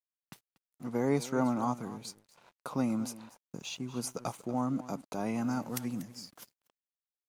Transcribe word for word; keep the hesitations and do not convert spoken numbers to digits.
Various Roman authors claims that she was a form of Diana or Venus.